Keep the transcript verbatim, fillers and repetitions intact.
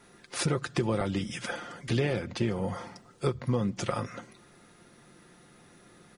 frukt i våra liv, glädje och uppmuntran.